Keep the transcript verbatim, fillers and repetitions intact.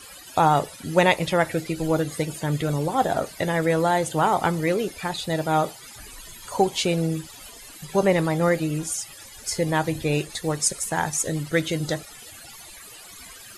uh, when I interact with people, what are the things that I'm doing a lot of? And I realized, wow, I'm really passionate about coaching women and minorities to navigate towards success and bridging different